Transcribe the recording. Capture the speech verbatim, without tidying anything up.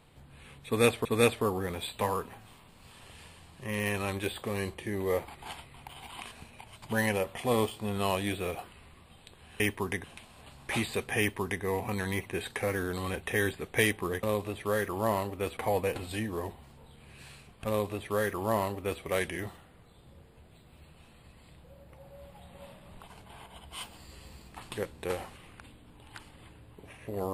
So that's where, so that's where we're going to start. And I'm just going to uh, bring it up close, and then I'll use a paper to piece of paper to go underneath this cutter, and when it tears the paper, I don't know if that's right or wrong, but that's called that zero. I don't know if that's right or wrong, but that's what I do. Got uh, four